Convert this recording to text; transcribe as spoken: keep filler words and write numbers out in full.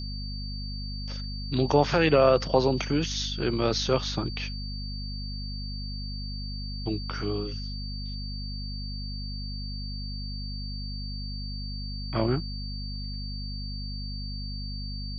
Mon grand frère, il a trois ans de plus et ma sœur cinq. Donc, euh... ah ouais?